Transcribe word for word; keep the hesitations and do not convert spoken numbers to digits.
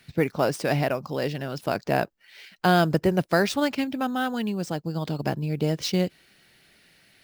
pretty close to a head-on collision. It was fucked up. Um, but then the first one that came to my mind when he was like, we're going to talk about near-death shit.